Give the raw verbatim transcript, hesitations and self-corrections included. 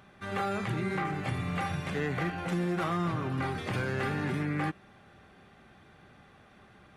एहतराम